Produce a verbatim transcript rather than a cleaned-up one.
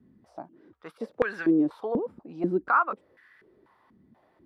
То есть использование слов, языка